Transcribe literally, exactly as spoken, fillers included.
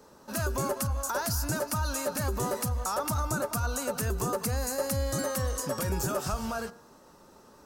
देबो आइसने पाली देबो आम हमर पाली देबो गे बंजो हमर